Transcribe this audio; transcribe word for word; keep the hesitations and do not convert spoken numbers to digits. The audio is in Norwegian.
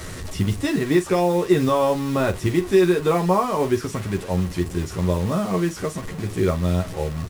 Twitter. Vi skal innom Twitter-drama, og vi skal snakke litt om Twitter-skandalene, og vi skal snakke litt om